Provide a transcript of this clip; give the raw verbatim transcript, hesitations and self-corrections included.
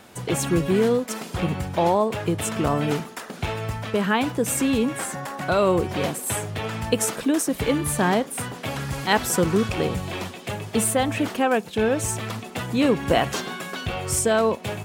is revealed in all its glory. Behind the scenes? Oh yes. Exclusive insights? Absolutely. Eccentric characters? You bet. So,